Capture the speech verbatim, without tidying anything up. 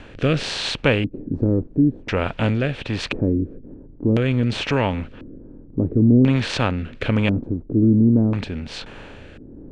Thus spake Zarathustra, and left his cave, glowing and strong, like a morning sun coming out of gloomy mountains.